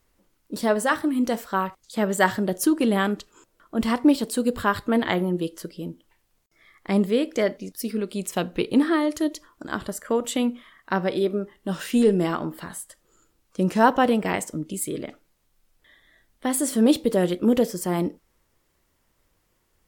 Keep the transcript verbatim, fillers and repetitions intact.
Ich habe Sachen hinterfragt, ich habe Sachen dazugelernt und hat mich dazu gebracht, meinen eigenen Weg zu gehen. Ein Weg, der die Psychologie zwar beinhaltet und auch das Coaching, aber eben noch viel mehr umfasst. Den Körper, den Geist und die Seele. Was es für mich bedeutet, Mutter zu sein,